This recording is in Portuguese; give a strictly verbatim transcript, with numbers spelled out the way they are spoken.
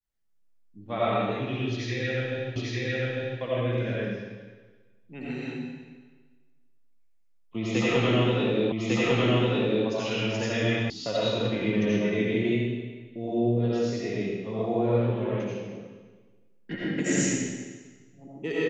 vá, do cinema, do cinema de forma diferente. Uhum. Por isso é que eu não, eh, por isso é que eu não, eh, ou seja, não sei bem se estás a referir mesmo a D V D ou a C D, ou a Blu-ray, desculpa. É assim, eu,